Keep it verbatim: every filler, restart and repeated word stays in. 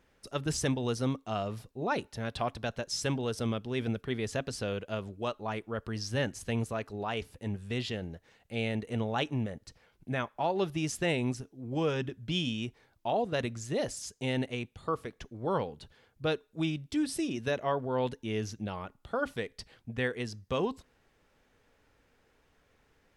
of the symbolism of light. And I talked about that symbolism, I believe, in the previous episode of what light represents, things like life and vision and enlightenment. Now, all of these things would be all that exists in a perfect world. But we do see that our world is not perfect. There is both